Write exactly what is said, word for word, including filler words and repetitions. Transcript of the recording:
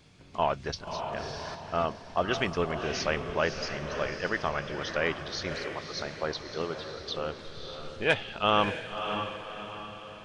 Oh, distance, yeah. Um, I've just been delivering to the same place, it seems. Like, every time I do a stage, it just seems to want the same place we deliver to it, so... Yeah, um...